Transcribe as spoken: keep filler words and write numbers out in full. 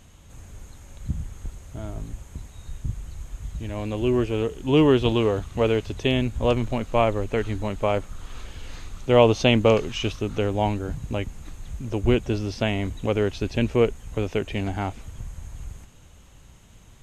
Um, you know, and the lures are lure is a lure, whether it's a ten, eleven point five, or a thirteen point five. They're all the same boat. It's just that they're longer. Like the width is the same, whether it's the ten foot or the thirteen and a half.